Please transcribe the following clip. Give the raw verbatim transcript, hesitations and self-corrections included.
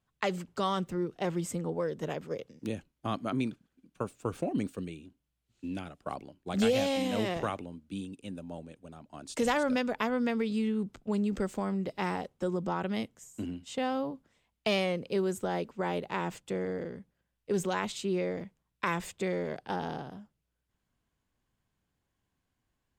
I've gone through every single word that I've written. Yeah. Um, I mean, per- performing for me, not a problem. Like yeah. I have no problem being in the moment when I'm on stage. Because I remember, I remember you when you performed at the Lobotomics mm-hmm. show, and it was like right after. It was last year after. Uh,